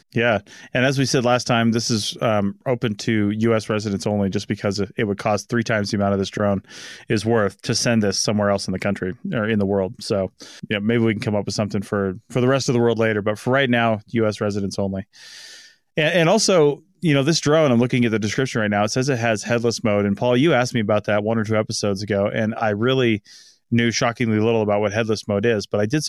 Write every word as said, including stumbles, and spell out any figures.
Yeah. And as we said last time, this is um, open to U S residents only, just because it would cost three times the amount of this drone is worth to send this somewhere else in the country or in the world. So yeah, maybe we can come up with something for, for the rest of the world later. But for right now, U S residents only. And, and also, you know, this drone, I'm looking at the description right now. It says it has headless mode. And Paul, you asked me about that one or two episodes ago. And I really knew shockingly little about what headless mode is, but I did